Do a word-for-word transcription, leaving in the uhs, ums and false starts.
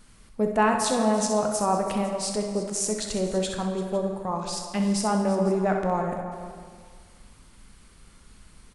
With that Sir Launcelot saw the candlestick with the six tapers come before the cross, and he saw nobody that brought it.